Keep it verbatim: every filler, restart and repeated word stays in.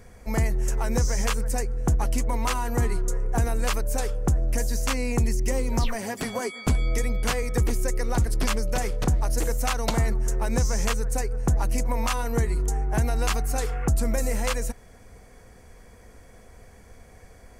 Man, I never hesitate. I keep my mind ready and I levitate. Can't you see in this game I'm a heavyweight? Getting paid every second like it's Christmas Day. I took a title, man, I never hesitate. I keep my mind ready and I levitate. Too many haters.